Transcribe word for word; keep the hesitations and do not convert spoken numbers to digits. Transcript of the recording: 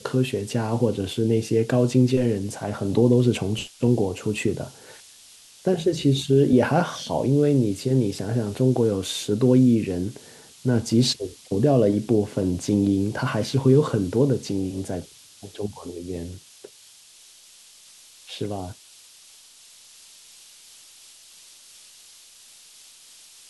科学家或者是那些高精尖人才，很多都是从中国出去的。但是其实也还好，因为你其实你想想，中国有十多亿人，那即使除掉了一部分精英，他还是会有很多的精英在中国那边，是吧？